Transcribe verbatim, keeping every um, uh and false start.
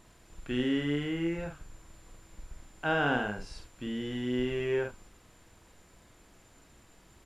inspire.